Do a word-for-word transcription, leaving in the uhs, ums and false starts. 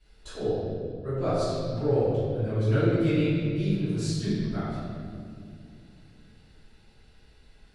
Tall, robust, broad, and there was no beginning even of the stoop about him.